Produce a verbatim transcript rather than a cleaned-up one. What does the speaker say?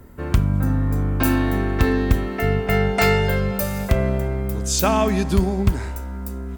Wat zou je doen